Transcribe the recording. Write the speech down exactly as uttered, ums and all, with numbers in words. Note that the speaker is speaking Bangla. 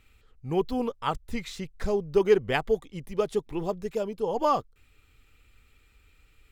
নতুন আর্থিক শিক্ষা উদ্যোগের ব্যাপক ইতিবাচক প্রভাব দেখে আমি তো অবাক!